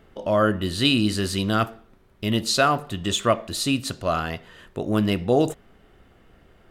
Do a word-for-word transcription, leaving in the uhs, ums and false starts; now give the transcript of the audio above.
or disease is enough in itself to disrupt the seed supply, but when they both